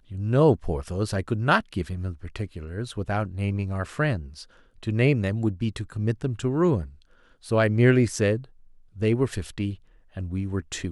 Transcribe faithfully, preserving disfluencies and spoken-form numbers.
You know, Porthos, I could not give him the particulars without naming our friends. To name them would be to commit them to ruin. So I merely said they were fifty and we were two.